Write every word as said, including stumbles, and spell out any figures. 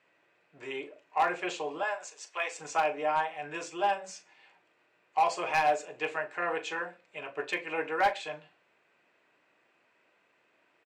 The artificial lens is placed inside the eye, and this lens also has a different curvature in a particular direction